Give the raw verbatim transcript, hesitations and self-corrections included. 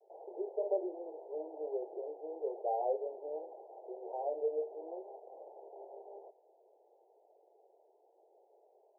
Is this somebody in this room who was injured or died in here? Behind in this room?